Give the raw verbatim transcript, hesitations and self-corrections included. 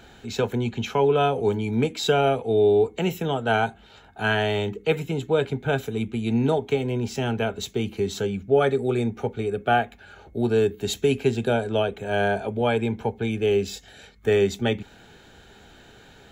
yourself a new controller or a new mixer or anything like that, and everything's working perfectly, but you're not getting any sound out the speakers. So you've wired it all in properly at the back. All the, the speakers are, go, like, uh, are wired in properly. There's, there's maybe...